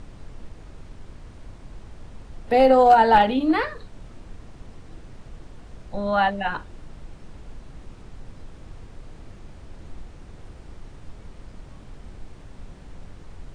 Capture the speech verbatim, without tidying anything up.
Pero a la harina o a la...